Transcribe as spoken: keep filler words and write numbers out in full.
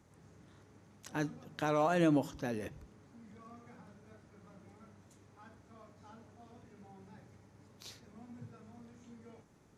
از قرائن مختلف.